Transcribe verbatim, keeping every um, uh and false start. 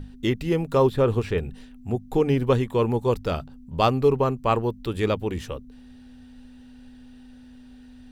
ATM Kawsar Hossain, মুখ্য নির্বাহী কর্মকর্তা, বান্দরবান পার্বত্য জেলা পরিষদ।